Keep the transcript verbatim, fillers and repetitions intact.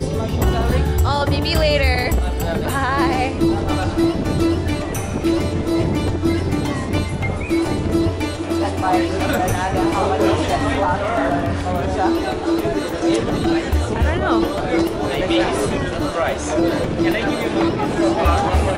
I'll meet you later. Bye. I don't know. Maybe it's the price. Can I give you one?